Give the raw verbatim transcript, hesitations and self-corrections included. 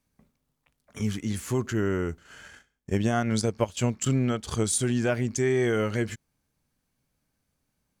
Il, il faut que, eh bien, nous apportions toute notre solidarité euh, républicaine